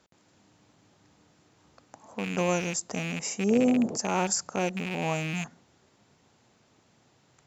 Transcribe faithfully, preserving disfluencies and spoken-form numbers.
художественный фильм царская двойня